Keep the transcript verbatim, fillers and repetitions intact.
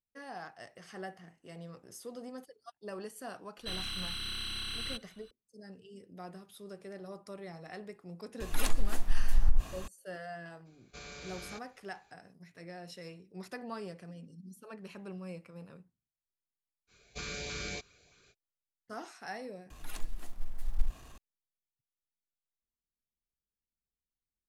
حالاتها يعني الصودا دي مثلا لو لسه واكله لحمه ممكن تحبيبي مثلا ايه بعدها بصودا كده اللي هو تطري على قلبك من كتر التخمه. بس آم، لو سمك لا محتاجة شاي ومحتاج مية كمان يعني السمك بيحب المية كمان قوي. صح ايوه.